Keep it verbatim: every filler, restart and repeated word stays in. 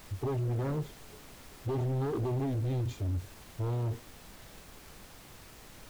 três milhões, dois mil e vinte, né?